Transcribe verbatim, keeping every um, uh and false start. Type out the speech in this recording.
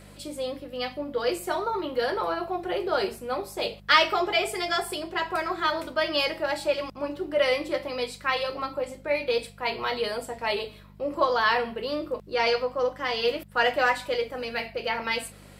kitzinho que vinha com dois, se eu não me engano, ou eu comprei dois, não sei. Aí comprei esse negocinho pra pôr no ralo do banheiro, que eu achei ele muito grande, eu tenho medo de cair alguma coisa e perder, tipo, cair uma aliança, cair um colar, um brinco, e aí eu vou colocar ele, fora que eu acho que ele também vai pegar mais